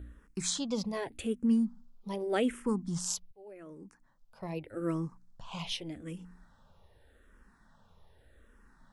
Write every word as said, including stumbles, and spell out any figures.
"If she does not take me, my life will be spoiled," cried Earl passionately.